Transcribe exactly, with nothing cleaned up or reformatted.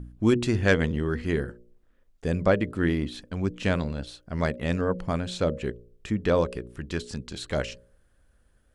Would to heaven you were here! Then by degrees, and with gentleness, I might enter upon a subject too delicate for distant discussion.